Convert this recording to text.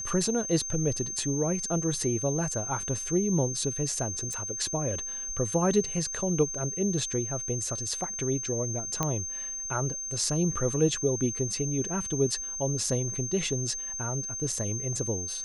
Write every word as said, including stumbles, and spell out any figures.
Prisoner is permitted to write and receive a letter after three months of his sentence have expired, provided his conduct and industry have been satisfactory during that time, and the same privilege will be continued afterwards on the same conditions and at the same intervals.